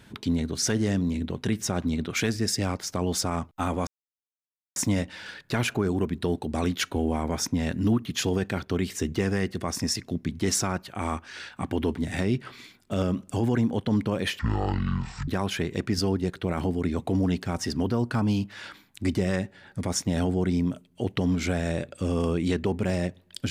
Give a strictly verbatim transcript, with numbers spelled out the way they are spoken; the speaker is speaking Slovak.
Niekto sedem, niekto tridsať, niekto šesťdesiat, stalo sa a vlastne ťažko je urobiť toľko balíčkov a vlastne nútiť človeka, ktorý chce deväť, vlastne si kúpiť desať a, a podobne. Hej. Um, hovorím o tomto ešte v ďalšej epizóde, ktorá hovorí o komunikácii s modelkami, kde vlastne hovorím o tom, že uh, je dobré